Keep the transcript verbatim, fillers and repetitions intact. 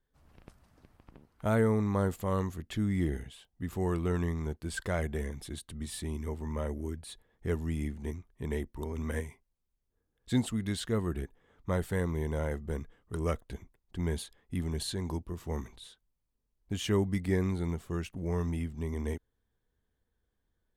I owned my farm for two years before learning that the sky dance is to be seen over my woods every evening in April and May. Since we discovered it, my family and I have been reluctant to miss even a single performance. The show begins on the first warm evening in April.